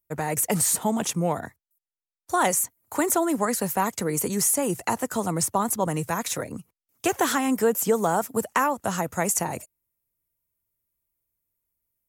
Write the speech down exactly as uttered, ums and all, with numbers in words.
bags, and so much more. Plus, Quince only works with factories that use safe, ethical, and responsible manufacturing. Get the high-end goods you'll love without the high price tag.